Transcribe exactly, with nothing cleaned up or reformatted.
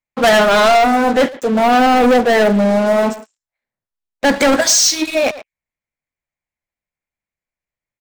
そうだよな、ベッドな、嫌だよな。だって私、